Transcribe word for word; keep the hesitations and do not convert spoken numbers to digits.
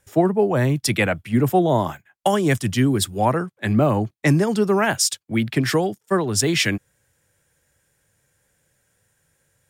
affordable way to get a beautiful lawn. All you have to do is water and mow, and they'll do the rest. Weed control, fertilization.